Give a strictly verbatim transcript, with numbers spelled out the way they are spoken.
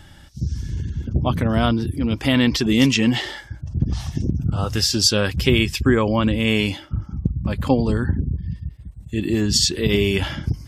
walking around. I'm going to pan into the engine. Uh, this is a K three oh one A bipolar. It is a